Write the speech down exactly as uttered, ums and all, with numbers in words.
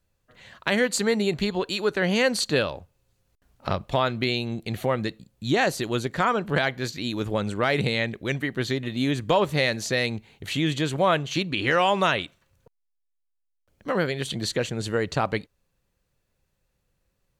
I heard some Indian people eat with their hands still. Upon being informed that, yes, it was a common practice to eat with one's right hand, Winfrey proceeded to use both hands, saying if she used just one, she'd be here all night. I remember having an interesting discussion on this very topic.